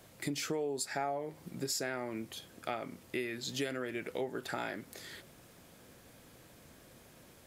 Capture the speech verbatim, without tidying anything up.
controls how the sound um, is generated over time.